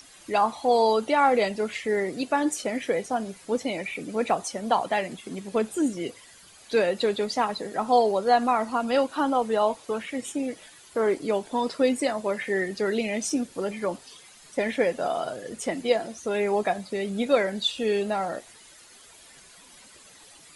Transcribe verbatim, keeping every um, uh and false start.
然后第二点就是，一般潜水像你浮潜也是，你会找潜导带着你去，你不会自己，对，就就下去。然后我在马耳他没有看到比较合适性，就是有朋友推荐或者是就是令人信服的这种潜水的潜店，所以我感觉一个人去那儿